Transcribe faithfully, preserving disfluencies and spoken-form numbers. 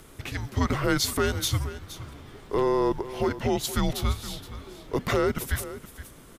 Input has phantom, uh, high pass filters, a pad,